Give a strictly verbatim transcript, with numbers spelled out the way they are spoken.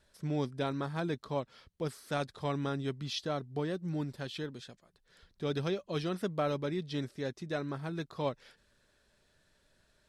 مزد در محل کار با صد کارمند یا بیشتر باید منتشر بشود. داده‌های آژانس برابری جنسیتی در محل کار